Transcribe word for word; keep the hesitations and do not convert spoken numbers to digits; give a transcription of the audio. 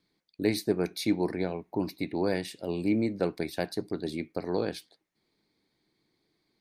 L'eix de Betxí-Borriol constitueix el límit del paisatge protegit per l'oest.